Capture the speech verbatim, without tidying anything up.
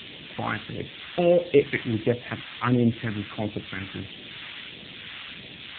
quietly, or if it will just have unintended consequences.